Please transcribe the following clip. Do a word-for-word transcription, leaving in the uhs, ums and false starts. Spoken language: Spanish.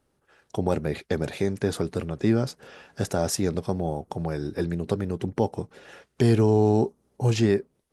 como emer- emergentes o alternativas, estaba siguiendo como, como el, el minuto a minuto un poco. Pero, oye,